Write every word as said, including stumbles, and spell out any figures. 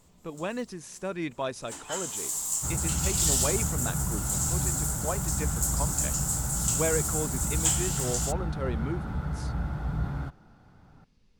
But when it is studied by psychology, it is taken away from that group and put into quite a different context, where it causes images or voluntary movements.